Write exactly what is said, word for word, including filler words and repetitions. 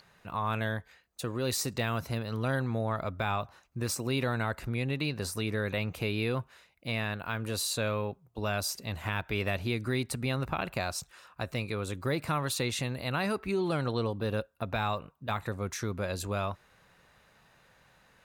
an honor to really sit down with him and learn more about this leader in our community, this leader at N K U. And I'm just so blessed and happy that he agreed to be on the podcast. I think it was a great conversation, and I hope you learned a little bit about Doctor Wotruba as well.